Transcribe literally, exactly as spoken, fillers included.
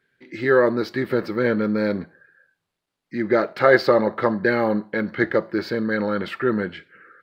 here on this defensive end, and then you've got Tyson will come down and pick up this end man line of scrimmage.